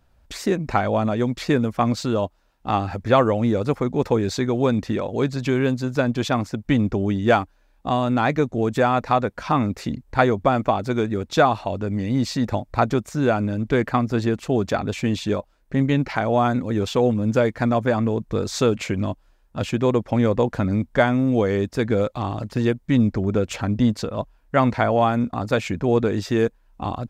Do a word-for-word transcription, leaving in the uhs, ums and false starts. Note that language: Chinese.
骗台湾啊，用骗的方式哦啊比较容易哦，这回过头也是一个问题哦。我一直觉得认知战就像是病毒一样啊、呃，哪一个国家它的抗体，它有办法这个有较好的免疫系统，它就自然能对抗这些错假的讯息哦。偏偏台湾，我有时候我们在看到非常多的社群哦。啊，许多的朋友都可能甘为这个啊这些病毒的传递者哦，让台湾啊在许多的一些啊